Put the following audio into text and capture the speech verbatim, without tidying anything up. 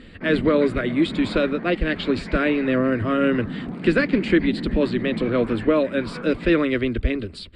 as well as they used to, so that they can actually stay in their own home, and because that contributes to positive mental health as well, and a feeling of independence.